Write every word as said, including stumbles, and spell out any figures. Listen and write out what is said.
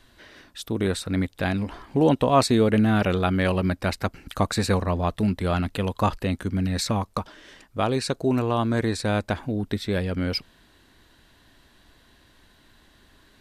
Studiossa nimittäin luontoasioiden äärellä me olemme tästä kaksi seuraavaa tuntia aina kello kaksikymmentä saakka. Välissä kuunnellaan merisäätä, uutisia ja myös